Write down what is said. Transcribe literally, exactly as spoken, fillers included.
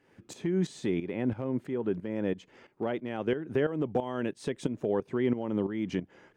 two seed and home field advantage right now. They're they're in the barn at six and four, three and one in the region.